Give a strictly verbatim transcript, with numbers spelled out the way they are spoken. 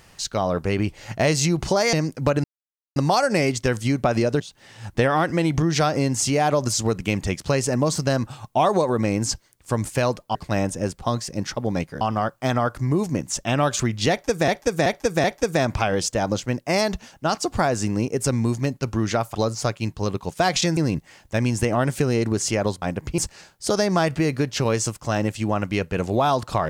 scholar, baby. As you play him, but in the modern age, they're viewed by the others. There aren't many Brujah in Seattle. This is where the game takes place, and most of them are what remains from failed clans as punks and troublemakers. Anarch, anarch movements. Anarchs reject the vec, the vec, the vec, the vampire establishment, and, not surprisingly, it's a movement the Brujah blood-sucking political faction. That means they aren't affiliated with Seattle's Mind of Peace, so they might be a good choice of clan if you want to be a bit of a wild card.